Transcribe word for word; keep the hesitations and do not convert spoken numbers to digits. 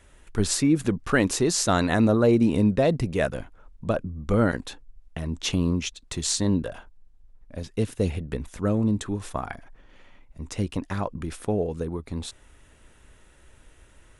perceived the prince, his son, and the lady in bed together, but burnt and changed to cinder, as if they had been thrown into a fire, and taken out before they were consumed.